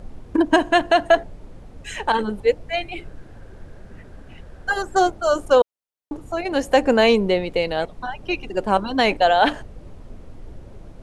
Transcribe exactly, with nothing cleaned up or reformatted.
あの、絶対に、そうそうそうそう、そういうのしたくないんで、みたいな、パンケーキとか食べないから。